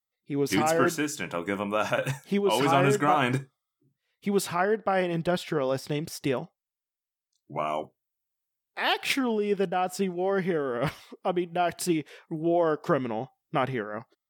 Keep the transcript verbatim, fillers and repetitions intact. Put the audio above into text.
He was Dude's hired, persistent, I'll give him that. He was always on his grind. By, he was hired by an industrialist named Steele. Wow. Actually, the Nazi war hero. I mean, Nazi war criminal, not hero.